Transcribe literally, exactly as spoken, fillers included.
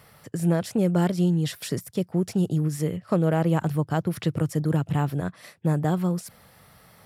Znacznie bardziej niż wszystkie kłótnie i łzy, honoraria adwokatów czy procedura prawna nadawał